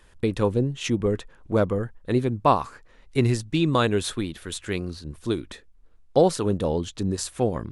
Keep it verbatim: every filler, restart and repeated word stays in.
Beethoven, Schubert, Weber, and even Bach, in his B minor suite for strings and flute, also indulged in this form.